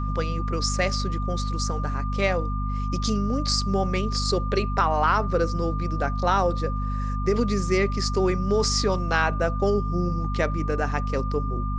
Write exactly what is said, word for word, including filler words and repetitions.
acompanhei o processo de construção da Raquel e que em muitos momentos soprei palavras no ouvido da Cláudia, devo dizer que estou emocionada com o rumo que a vida da Raquel tomou.